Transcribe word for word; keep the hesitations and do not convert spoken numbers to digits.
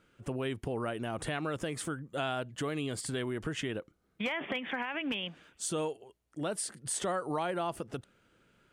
the wave pool right now. Tamara, thanks for uh, joining us today. We appreciate it. Yes, thanks for having me. So let's start right off at the